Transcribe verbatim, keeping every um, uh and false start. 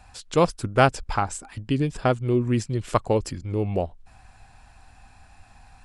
Just to that pass, I didn't have no reasoning faculties no more.